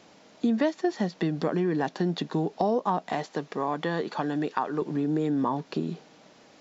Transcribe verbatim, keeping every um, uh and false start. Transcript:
investors have been broadly reluctant to go all out as the broader economic outlook remains murky